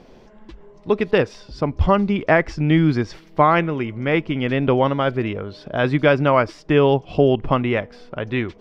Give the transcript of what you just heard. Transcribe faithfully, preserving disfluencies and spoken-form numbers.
Look at this. Some Pundi X news is finally making it into one of my videos. As you guys know, I still hold Pundi X. I do.